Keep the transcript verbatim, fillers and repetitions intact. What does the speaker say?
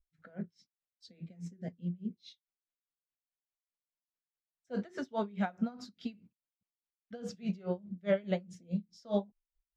cards. So you can see the image. So this is what we have, not to keep this video very lengthy. So